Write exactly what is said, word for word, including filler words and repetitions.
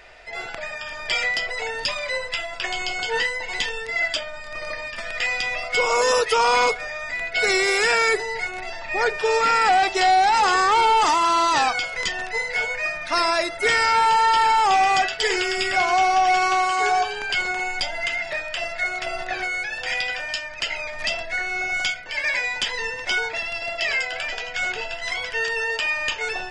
万国家开天地啊，